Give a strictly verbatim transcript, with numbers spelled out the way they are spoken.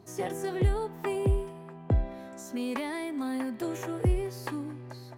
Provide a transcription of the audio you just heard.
Сердце в любви, смиряй мою душу, Иисус.